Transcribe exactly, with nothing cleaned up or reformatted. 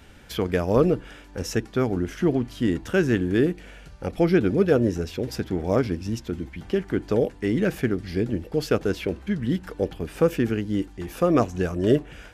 Sur Garonne, un secteur où le flux routier est très élevé, un projet de modernisation de cet ouvrage existe depuis quelques temps et il a fait l'objet d'une concertation publique entre fin février et fin mars dernier